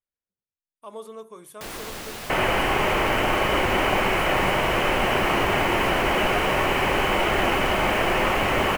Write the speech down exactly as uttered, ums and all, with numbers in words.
Amazon'a koysam